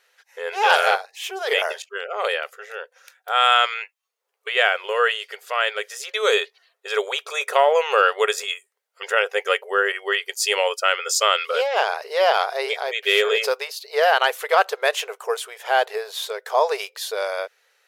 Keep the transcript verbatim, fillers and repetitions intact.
And, yeah, uh, sure they are. Sure. Oh, yeah, for sure. Um, but yeah, and Laurie, you can find, like, does he do a, is it a weekly column, or what is he, I'm trying to think, like, where where you can see him all the time in the Sun, but. Yeah, yeah. I, weekly, I, daily. Sure it's at least, yeah, and I forgot to mention, of course, we've had his uh, colleagues, uh,